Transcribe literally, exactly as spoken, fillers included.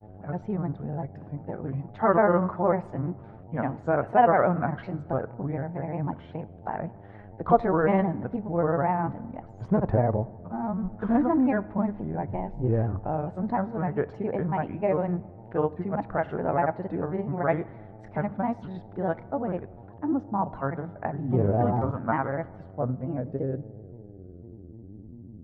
As humans, we like to think that we chart our own course and, you know, so set our own actions, but we are very much shaped by the culture we're in and the people we're around, and yes. It's not terrible. Um, depends on your point of view, I guess. Yeah. Uh, sometimes when I get too in my ego and feel too much pressure that I have to do everything right, it's kind of nice to just be like, oh wait, I'm a small part of everything. Yeah. It really doesn't matter if this one thing I did